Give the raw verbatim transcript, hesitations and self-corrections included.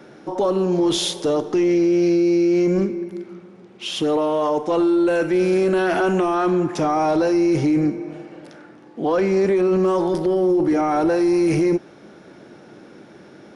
المستقيم صراط الذين أنعمت عليهم غير المغضوب عليهم